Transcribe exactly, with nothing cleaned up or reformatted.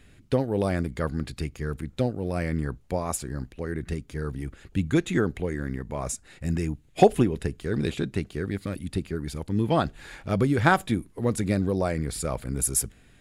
Don't rely on the government to take care of you. Don't rely on your boss or your employer to take care of you. Be good to your employer and your boss, and they hopefully will take care of you. They should take care of you. If not, you take care of yourself and move on. Uh, but you have to, once again, rely on yourself, and this is a